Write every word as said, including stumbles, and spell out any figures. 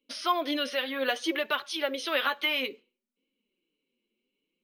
Sang, Dino sérieux, la cible est partie, la mission est ratée.